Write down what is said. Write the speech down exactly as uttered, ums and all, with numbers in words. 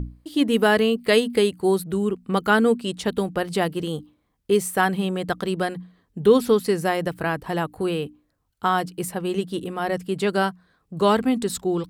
की दीवारें कई कई कोस दूर मकानों की छतों पर जा गिरीं। इस सानहे में तकरीबन दो सौ से ज़ायद अफराद हलाक हुए। आज इस हवेली की इमारत की जगह गवर्नमेंट स्कूल